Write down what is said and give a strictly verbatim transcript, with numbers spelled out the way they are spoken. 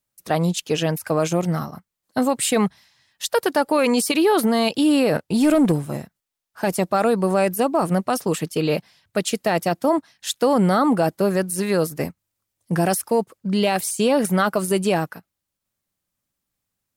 странички женского журнала. В общем, что-то такое несерьезное и ерундовое. Хотя порой бывает забавно послушать или почитать о том, что нам готовят звезды. Гороскоп для всех знаков зодиака.